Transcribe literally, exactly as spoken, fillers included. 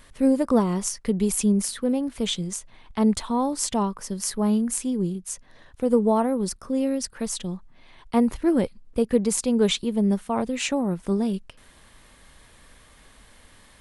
Through the glass could be seen swimming fishes and tall stalks of swaying seaweeds, for the water was clear as crystal, and through it they could distinguish even the farther shore of the lake.